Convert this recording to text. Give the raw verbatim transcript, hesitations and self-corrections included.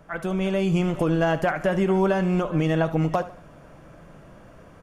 إليهم قل لا تعتذروا لن نؤمن لكم قد